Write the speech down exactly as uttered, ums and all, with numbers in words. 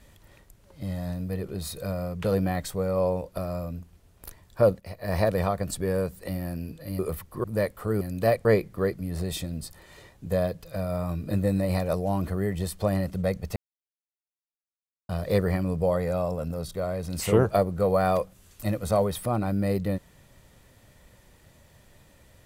and but it was uh, Billy Maxwell, um, Hadley Hawkinsmith, and, and that crew, and that great, great musicians. That um, and then they had a long career just playing at the Baked Potato. Uh, Abraham Laboriel and those guys, and so sure. I would go out, and it was always fun. I made.